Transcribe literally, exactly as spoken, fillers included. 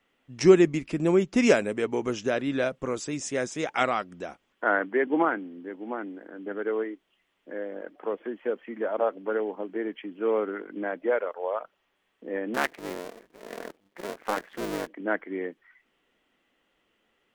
جۆرە بیرکردنەوەی تریان هەبێ بۆ بەشداری لە پرۆسەی سیاسی عێراقدا. بێگومان بێگومان لەبەرەوەی پرۆسەی سیاسی لە عێراق بەرەو هەڵبێرێکی زۆر نادیارە ڕوا ناکرێت فاکسیۆنێک ناکرێت